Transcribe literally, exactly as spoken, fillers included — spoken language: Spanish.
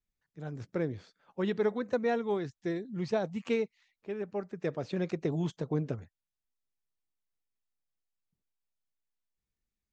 Grandes premios. Oye, pero cuéntame algo, este, Luisa, ¿a ti qué, qué deporte te apasiona, qué te gusta? Cuéntame.